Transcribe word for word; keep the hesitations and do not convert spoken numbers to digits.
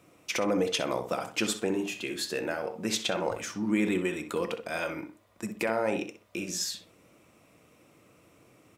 astronomy channel that I've just been introduced to. Now, this channel is really, really good. Um, the guy is